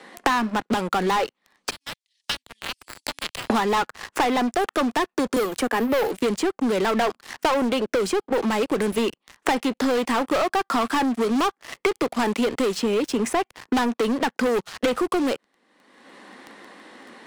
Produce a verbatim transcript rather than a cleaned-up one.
ta mặt bằng còn lại. Hòa Lạc phải làm tốt công tác tư tưởng cho cán bộ, viên chức, người lao động và ổn định tổ chức bộ máy của đơn vị, phải kịp thời tháo gỡ các khó khăn vướng mắc, tiếp tục hoàn thiện thể chế chính sách mang tính đặc thù để khu công nghệ